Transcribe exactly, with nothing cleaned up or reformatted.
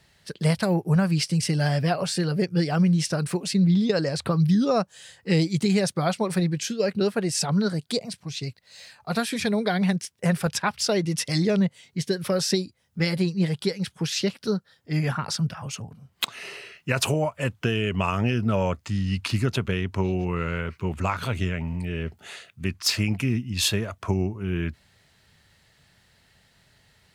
lad dog undervisnings- eller erhvervs- eller hvem ved jeg, ministeren få sin vilje, og lad os komme videre øh, i det her spørgsmål, for det betyder ikke noget for det samlede regeringsprojekt. Og der synes jeg nogle gange, han, han får tabt sig i detaljerne, i stedet for at se, hvad er det egentlig regeringsprojektet øh, har som dagsorden. Jeg tror, at øh, mange, når de kigger tilbage på, øh, på V L A K-regeringen, øh, vil tænke især på øh,